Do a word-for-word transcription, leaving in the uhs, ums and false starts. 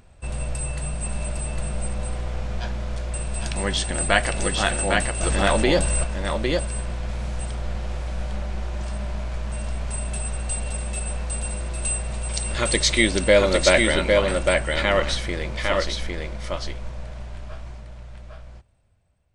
And we're just going to back up the platform, back up the and that'll be it. And that'll be it. Have to excuse the bell in the background. The bell in the background. Parrot's feeling, parrot's feeling fussy.